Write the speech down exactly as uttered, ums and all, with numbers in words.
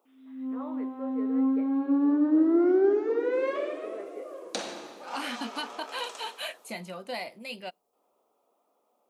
然后每次都觉得剪球都在剪球。剪球对那个。